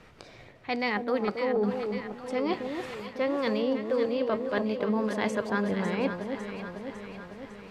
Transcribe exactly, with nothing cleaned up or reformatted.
hay là tôi này cô chẳng á chẳng anh ấy tôi đi bập bần thì tầm hôm sai sập sang rồi mày